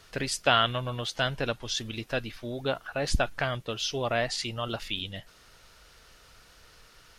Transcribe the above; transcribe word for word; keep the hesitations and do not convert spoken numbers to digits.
Tristano, nonostante la possibilità di fuga, resta accanto al suo re sino alla fine.